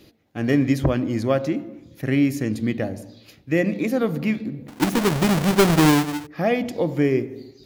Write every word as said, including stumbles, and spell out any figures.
and then this one is what? three centimeters. Then instead of give instead of being given the height of a